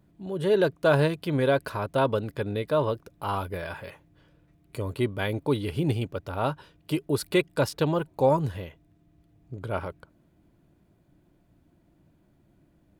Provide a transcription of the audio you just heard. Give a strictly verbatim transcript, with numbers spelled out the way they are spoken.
मुझे लगता है कि मेरा खाता बंद करने का वक्त आ गया है, क्योंकि बैंक को यही नहीं पता कि उसके कस्टमर कौन हैं। ग्राहक